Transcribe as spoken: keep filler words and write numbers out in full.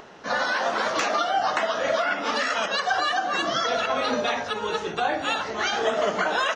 Going back towards the boat.